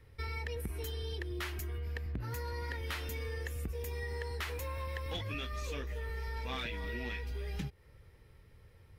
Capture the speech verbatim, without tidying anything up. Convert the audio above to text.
Open up the circle, volume one.